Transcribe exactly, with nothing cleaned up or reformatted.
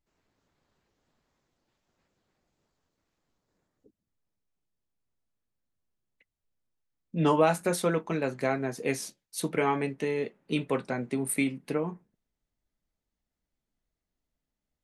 No basta solo con las ganas, es supremamente importante un filtro.